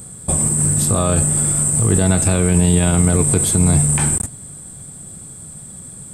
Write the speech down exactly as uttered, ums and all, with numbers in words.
so that we don't have to have any uh, metal clips in there.